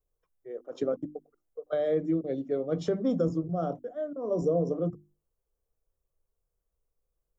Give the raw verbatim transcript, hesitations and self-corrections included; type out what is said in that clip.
che faceva tipo questo medium e gli chiedevo, ma c'è vita su Marte? Eh, non lo so, soprattutto